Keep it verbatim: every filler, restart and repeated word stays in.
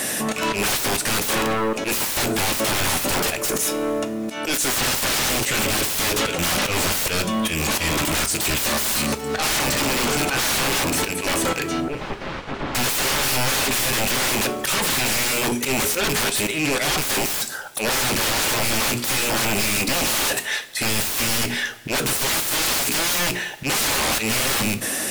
Nothing's gonna do. Nothing about Texas. This is but not overfed in, in Massachusetts. In the third person, in your absence, I want to go from until I'm done to see what the fuck is going on. Nothing.